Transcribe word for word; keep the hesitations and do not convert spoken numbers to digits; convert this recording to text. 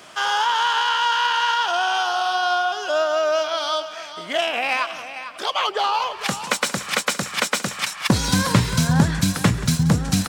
Yeah. Come on, y'all.